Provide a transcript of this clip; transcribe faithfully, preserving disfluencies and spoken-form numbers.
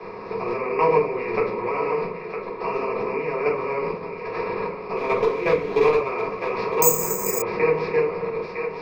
no comunità romana, all'economia verde, alla politica vinculada a la salud y a la ciencia,